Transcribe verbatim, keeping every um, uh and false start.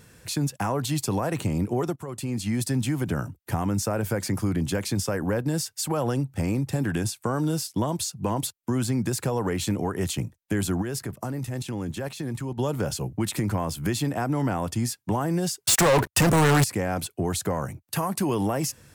Allergies to lidocaine or the proteins used in Juvederm. Common side effects include injection site redness, swelling, pain, tenderness, firmness, lumps, bumps, bruising, discoloration, or itching. There's a risk of unintentional injection into a blood vessel, which can cause vision abnormalities, blindness, stroke, temporary scabs, or scarring. Talk to a licensed